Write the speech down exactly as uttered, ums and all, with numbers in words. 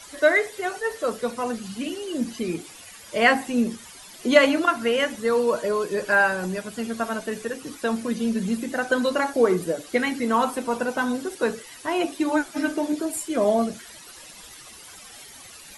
torceu pessoas, que eu falo, gente, é assim. E aí, uma vez, eu, eu, a minha paciente já estava na terceira sessão fugindo disso e tratando outra coisa. Porque na hipnose você pode tratar muitas coisas. Ai, é que hoje eu estou muito ansiosa.